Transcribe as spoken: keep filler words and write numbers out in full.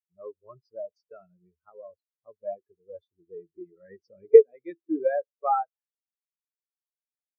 You know, once that's done, I mean, how else, how bad could the rest of the day be, right? So I get, I get through that spot.